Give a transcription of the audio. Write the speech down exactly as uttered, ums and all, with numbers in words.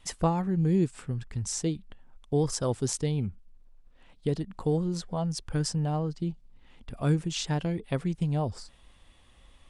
is far removed from conceit or self-esteem, yet it causes one's personality to overshadow everything else.